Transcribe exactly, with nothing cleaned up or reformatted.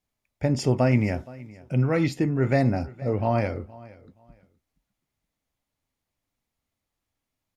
Pennsylvania, and raised in Ravenna, Ohio.